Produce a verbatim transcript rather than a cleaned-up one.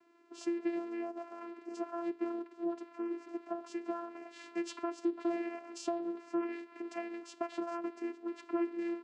She really allowed the I built waterproof and epoxy varnish. It's crystal clear and solid free, containing specialities which greatly